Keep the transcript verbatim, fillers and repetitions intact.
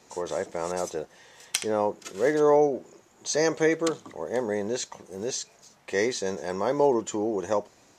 Of course, I found out that, you know, regular old sandpaper or emery in this in this case, and and my motor tool would help